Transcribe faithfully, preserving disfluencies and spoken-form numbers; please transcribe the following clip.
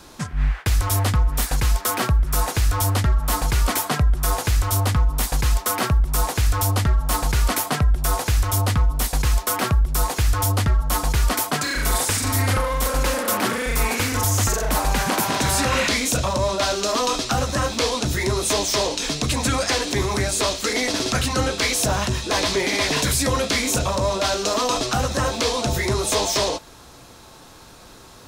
All I love, out of that moon, feeling so strong.